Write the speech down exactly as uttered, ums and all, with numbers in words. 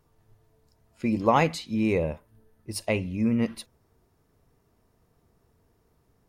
The light year is a unit